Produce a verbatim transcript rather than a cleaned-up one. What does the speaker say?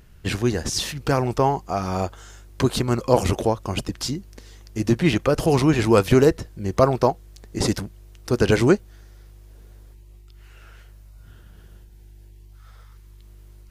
J'ai joué il y a super longtemps à Pokémon Or, je crois, quand j'étais petit. Et depuis, j'ai pas trop rejoué. J'ai joué à Violette, mais pas longtemps. Et c'est tout. Toi, t'as déjà joué?